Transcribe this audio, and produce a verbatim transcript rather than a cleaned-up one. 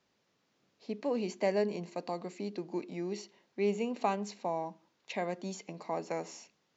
he put his talent in photography to good use raising funds for charities and causes